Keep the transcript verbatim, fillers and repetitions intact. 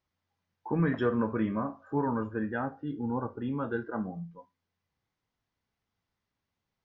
Come il giorno prima, furono svegliati un'ora prima del tramonto.